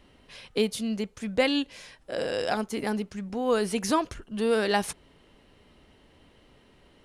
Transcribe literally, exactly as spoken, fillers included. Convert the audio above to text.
est une des plus belles, euh, un, un des plus beaux exemples de la